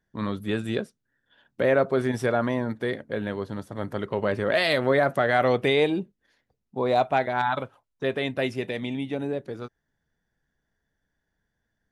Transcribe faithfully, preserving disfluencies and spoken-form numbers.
unos diez días. Pero pues sinceramente el negocio no es tan rentable como para decir, eh, voy a pagar hotel, voy a pagar setenta y siete mil millones de pesos.